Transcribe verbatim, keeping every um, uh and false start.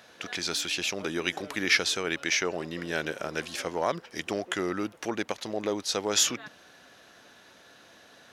Toutes les associations, d'ailleurs y compris les chasseurs et les pêcheurs, ont émis un, un avis favorable. Et donc euh, le, pour le département de la Haute-Savoie,